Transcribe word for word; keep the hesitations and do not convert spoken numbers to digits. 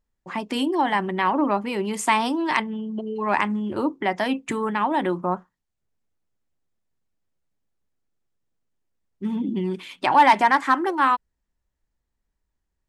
Hai tiếng thôi là mình nấu được rồi, ví dụ như sáng anh mua rồi anh ướp là tới trưa nấu là được rồi. Ừ, chẳng qua là cho nó thấm nó ngon.